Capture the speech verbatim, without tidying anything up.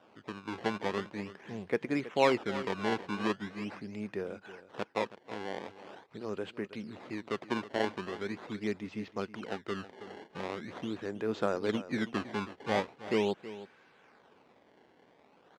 some quarantine. Category four is when you got no severe disease, you need uh, support or you know respiratory issue. Category four is a very severe disease, multi-organ uh, issues, and those are very irritating. Uh, so